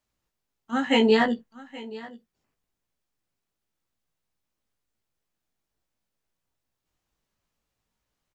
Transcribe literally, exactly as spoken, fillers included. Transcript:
Ah, genial. Ah, genial.